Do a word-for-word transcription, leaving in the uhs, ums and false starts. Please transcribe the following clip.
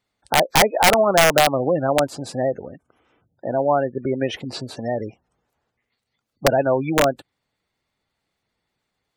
I, I, I don't want Alabama to win. I want Cincinnati to win. And I want it to be a Michigan-Cincinnati. But I know you want